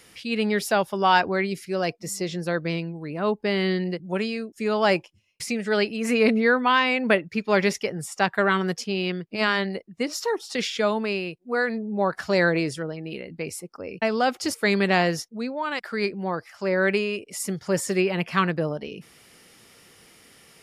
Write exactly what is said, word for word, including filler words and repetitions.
repeating yourself a lot? Where do you feel like decisions are being reopened? What do you feel like seems really easy in your mind, but people are just getting stuck around on the team? And this starts to show me where more clarity is really needed, basically. I love to frame it as we want to create more clarity, simplicity, and accountability.